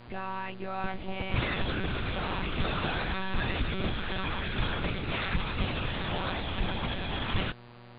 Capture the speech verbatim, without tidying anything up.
Got your hands